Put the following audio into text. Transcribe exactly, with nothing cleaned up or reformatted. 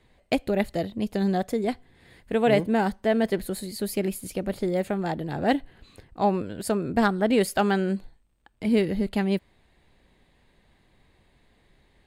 ett år efter, nittonhundratio. För då var det mm. ett möte med typ socialistiska partier från världen över om, som behandlade just om en, hur, hur kan vi